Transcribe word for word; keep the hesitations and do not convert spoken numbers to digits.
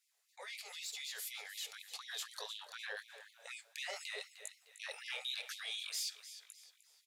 Or you can just use your fingers, but your fingers work a little better. And you bend it at ninety degrees.